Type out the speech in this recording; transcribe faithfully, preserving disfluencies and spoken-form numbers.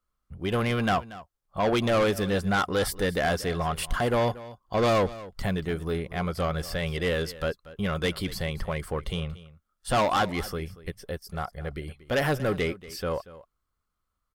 We don't even know. All we know is it is not listed as a launch title, although tentatively Amazon is saying it is, but you know, they keep saying twenty fourteen. So obviously it's it's not going to be. But it has no date, so